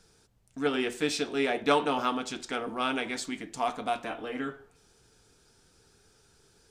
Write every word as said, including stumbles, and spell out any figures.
really efficiently. I don't know how much it's going to run. I guess we could talk about that later.